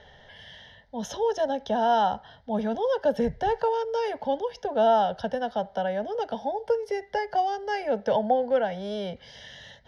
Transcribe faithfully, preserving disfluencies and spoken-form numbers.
もうそうじゃなきゃ、もう世の中絶対変わんないよ、この人が勝てなかったら世の中本当に絶対変わんないよって思うぐらい、